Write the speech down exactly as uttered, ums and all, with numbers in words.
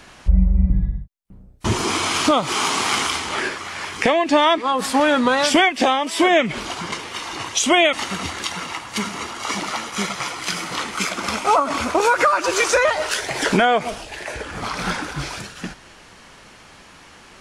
Huh. Come on, Tom. Oh, swim, man. Swim, Tom. Swim. Swim. Oh, oh my God, did you see it? No.